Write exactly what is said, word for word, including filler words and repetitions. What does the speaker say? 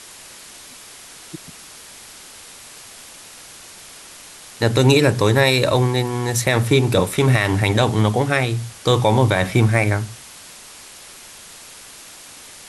Là tôi nghĩ là tối nay ông nên xem phim kiểu phim Hàn hành động nó cũng hay. Tôi có một vài phim hay lắm.